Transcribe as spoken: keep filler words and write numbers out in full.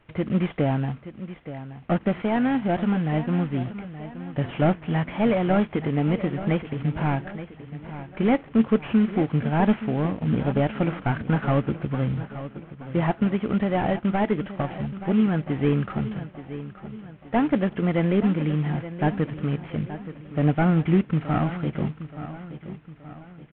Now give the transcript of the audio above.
leuchteten die Sterne. Aus der Ferne hörte man leise Musik. Das Schloss lag hell erleuchtet in der Mitte des nächtlichen Parks. Die letzten Kutschen fuhren gerade vor, um ihre wertvolle Fracht nach Hause zu bringen. Sie hatten sich unter der alten Weide getroffen, wo niemand sie sehen konnte. »Danke, dass du mir dein Leben geliehen hast«, sagte das Mädchen. Seine Wangen glühten vor Aufregung.